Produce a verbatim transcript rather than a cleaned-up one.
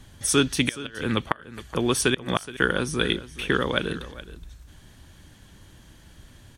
stood together in the park, eliciting laughter as they pirouetted.